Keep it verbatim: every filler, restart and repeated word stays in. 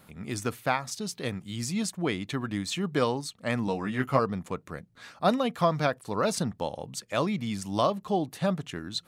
is the fastest and easiest way to reduce your bills and lower your carbon footprint. Unlike compact fluorescent bulbs, L E Ds love cold temperatures,